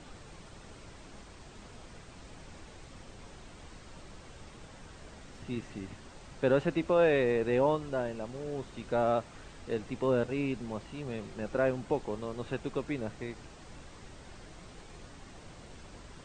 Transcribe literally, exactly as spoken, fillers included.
Sí, sí. Pero ese tipo de, de onda en la música, el tipo de ritmo, así, me, me atrae un poco. No, no sé, ¿tú qué opinas? ¿Qué,